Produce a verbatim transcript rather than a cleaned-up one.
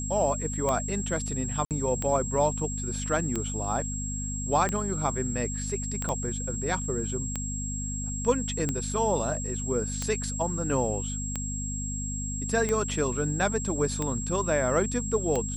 Or if you are interested in having your boy brought up to the strenuous life, why don't you have him make sixty copies of the aphorism, "A punch in the solar is worth six on the nose"? You tell your children never to whistle until they are out of the woods.